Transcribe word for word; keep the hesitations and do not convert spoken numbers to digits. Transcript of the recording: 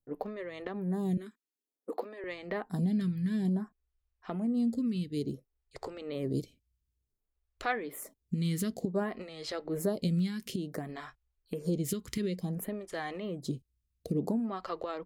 rukumi rwenda munaana, rukumi rwenda ana na munaana hamwe n'enkumi ibiri ikumi n'ebiri. Paris neeza kuba neejaguza emyaka igana eherize okutebeekanisa emizaano egi kuruga omu mwaka gwa